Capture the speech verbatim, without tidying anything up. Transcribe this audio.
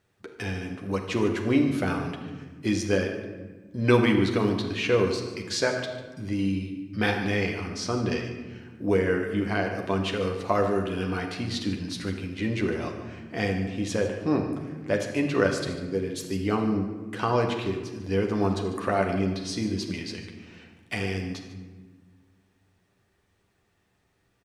And what George Wein found is that nobody was going to the shows except the matinee on Sunday, where you had a bunch of Harvard and M I T students drinking ginger ale. And he said, hmm, that's interesting that it's the young college kids, they're the ones who are crowding in to see this music. And